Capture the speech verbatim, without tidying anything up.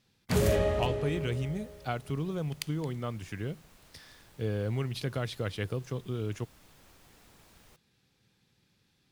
Alpay'ı, Rahim'i, Ertuğrul'u ve Mutlu'yu oyundan düşürüyor. Ee, Murmiç'le karşı karşıya kalıp çok, çok